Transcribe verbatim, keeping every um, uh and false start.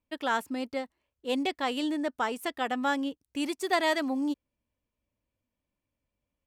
ഒരു ക്ലാസ്മേറ്റ് എൻറെ കയ്യിൽ നിന്ന് പൈസ കടം വാങ്ങി തിരിച്ചു തരാതെ മുങ്ങി.